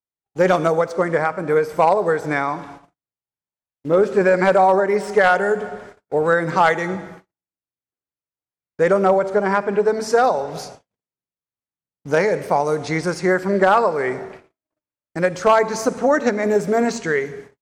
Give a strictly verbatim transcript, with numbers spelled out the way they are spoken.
They don't know what's going to happen to his followers now. Most of them had already scattered or were in hiding. They don't know what's going to happen to themselves. They had followed Jesus here from Galilee and had tried to support him in his ministry.